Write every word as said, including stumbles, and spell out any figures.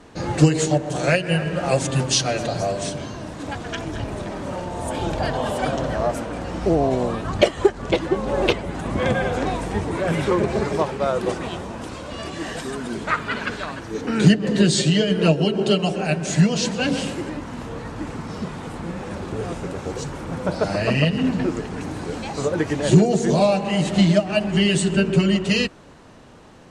durch Verbrennen auf dem Scheiterhaufen. Oh. Gibt es hier in der Runde noch einen Fürsprech? Nein. So frage ich die hier anwesenden Tolitäten.